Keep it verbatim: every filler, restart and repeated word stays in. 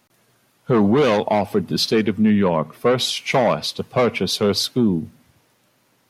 Her will offered the state of New York first choice to purchase her school.